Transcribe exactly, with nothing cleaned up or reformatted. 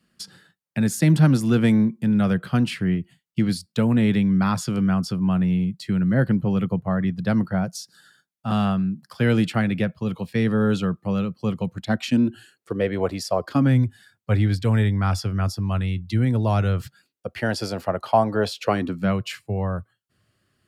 And at the same time as living in another country, he was donating massive amounts of money to an American political party, the Democrats, um, clearly trying to get political favors or polit- political protection for maybe what he saw coming. But he was donating massive amounts of money, doing a lot of appearances in front of Congress, trying to vouch for